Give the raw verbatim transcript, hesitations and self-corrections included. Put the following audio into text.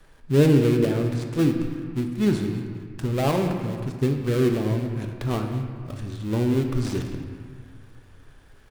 then lay down to sleep, refusing to allow himself to think very long at a time of his lonely position.